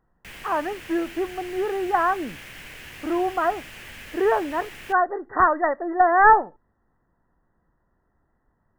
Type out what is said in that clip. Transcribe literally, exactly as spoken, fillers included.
อ่านหนังสือพิมพ์มันนี้หรือยังรู้ไหมเรื่องนั้นกลายเป็นข่าวใหญ่ไปแล้ว